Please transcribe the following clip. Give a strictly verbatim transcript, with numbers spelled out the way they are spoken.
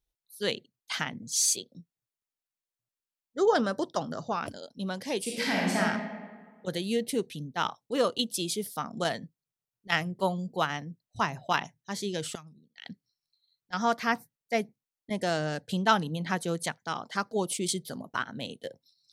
最贪心。如果你们不懂的话呢，你们可以去看一下我的 YouTube 频道，我有一集是访问男公关坏坏，他是一个双鱼男，然后他在那个频道里面他就有讲到他过去是怎么把妹的。